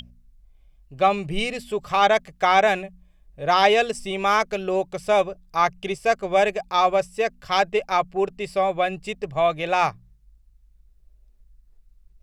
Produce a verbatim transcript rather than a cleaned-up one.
गम्भीर सुखाड़क कारण रायलसीमाक लोकसभ आ कृषक वर्ग आवश्यक खाद्य आपूर्तिसँ वञ्चित भऽ गेलाह।